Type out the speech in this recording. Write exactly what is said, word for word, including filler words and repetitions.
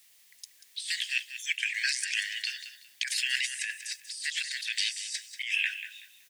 Centre route du Mas-Lande, quatre-vingt-dix-sept cent soixante-dix Lille.